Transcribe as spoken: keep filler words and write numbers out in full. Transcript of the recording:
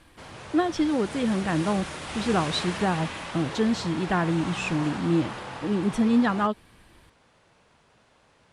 那其实我自己很感动，就是老师在呃《真实意大利》一书里面，你你曾经讲到